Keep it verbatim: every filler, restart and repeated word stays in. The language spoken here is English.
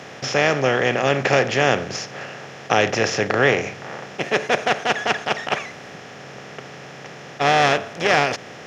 Sandler in Uncut Gems. I disagree. uh, yeah.